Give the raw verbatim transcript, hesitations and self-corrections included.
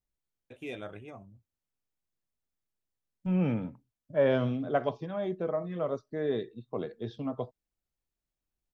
aquí de la región, ¿no? Mm, em, la cocina mediterránea, la verdad es que, híjole, es una cocina